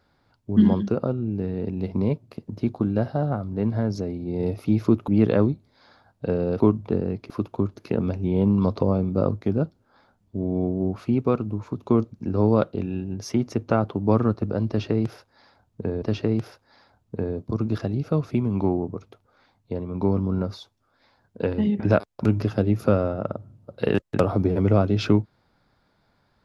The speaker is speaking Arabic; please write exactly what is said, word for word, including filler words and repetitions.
مم. والمنطقة اللي اللي هناك دي كلها عاملينها زي في فود كبير قوي. آه، فود آه، فود كورت كده مليان مطاعم بقى وكده. وفي برضه فود كورت اللي هو السيتس بتاعته بره تبقى انت شايف آه، انت شايف آه، برج خليفة. وفي من جوه برضه، يعني من جوه المول نفسه. آه، ايوه. لا، برج خليفة آه، راحوا بيعملوا عليه شو.